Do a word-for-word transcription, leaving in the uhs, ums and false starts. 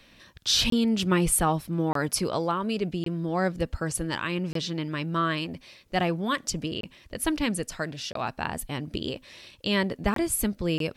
change myself more to allow me to be more of the person that I envision in my mind that I want to be, that sometimes it's hard to show up as and be. And that is simply